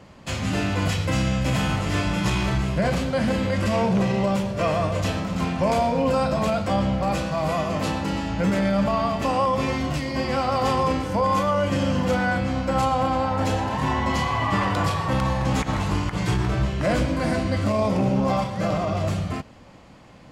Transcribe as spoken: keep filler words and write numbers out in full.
Henne henne kohuaka, koule ole apaha. Me a mama for you and I. Henne henne kohuaka.